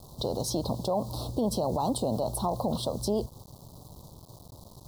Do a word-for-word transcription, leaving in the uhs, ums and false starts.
者的系统中，并且完全的操控手机。